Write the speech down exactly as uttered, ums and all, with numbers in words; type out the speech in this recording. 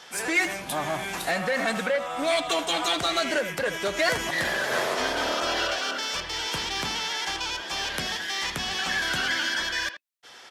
Speed, uh-huh. And then handbrake. Drift, drift, okay?